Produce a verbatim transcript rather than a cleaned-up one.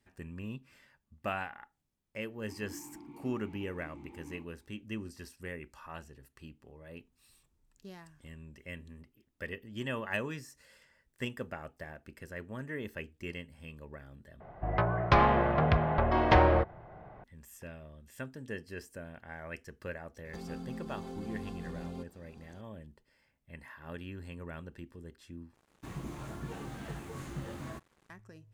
than me, but it was just cool to be around because it was pe- it was just very positive people, right? Yeah. And and but it, you know, I always think about that because I wonder if I didn't hang around them. And so something to just uh, I like to put out there. So think about who you're hanging around with right now, and and how do you hang around the people that you. Exactly.